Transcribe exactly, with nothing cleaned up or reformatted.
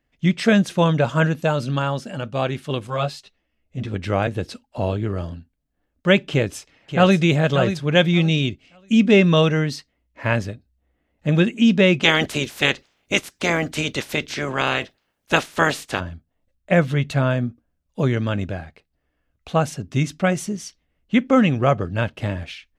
You transformed one hundred thousand miles and a body full of rust into a drive that's all your own. Brake kits, kits L E D headlights, L E D, whatever you need, eBay Motors has it. And with eBay Guaranteed Fit, it's guaranteed to fit your ride the first time, every time, or your money back. Plus, at these prices, you're burning rubber, not cash.